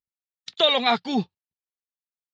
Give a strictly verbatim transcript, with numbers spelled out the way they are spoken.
Tolong aku.